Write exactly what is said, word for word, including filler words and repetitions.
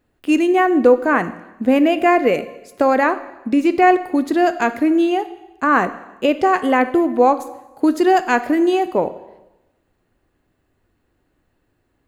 ᱠᱤᱨᱤᱧᱟᱱ ᱫᱳᱠᱟᱱ ᱵᱷᱮᱱᱮᱜᱟᱨ ᱨᱮ ᱥᱛᱚᱨᱟ, ᱰᱤᱡᱤᱴᱟᱞ ᱠᱷᱩᱪᱨᱟᱹ ᱟᱹᱠᱷᱨᱤᱧᱤᱭᱟᱹ ᱟᱨ ᱮᱴᱟᱜ ᱞᱟᱹᱴᱩ ᱵᱚᱠᱥ ᱠᱷᱩᱪᱨᱟᱹ ᱟᱹᱠᱷᱨᱤᱧᱤᱭᱟᱹ ᱠᱚ